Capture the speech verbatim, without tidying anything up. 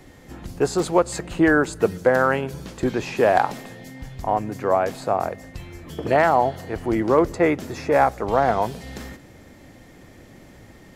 This is what secures the bearing to the shaft on the drive side. Now, if we rotate the shaft around,